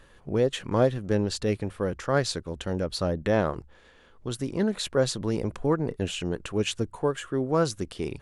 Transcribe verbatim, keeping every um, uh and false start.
which might have been mistaken for a tricycle turned upside down, was the inexpressibly important instrument to which the corkscrew was the key.